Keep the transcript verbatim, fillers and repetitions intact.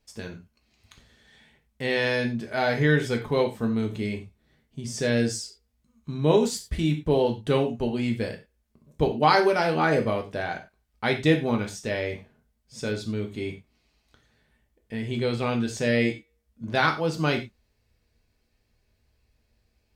And uh, here's a quote from Mookie. He says, "Most people don't believe it, but why would I lie about that? I did want to stay," says Mookie. And he goes on to say, "That was my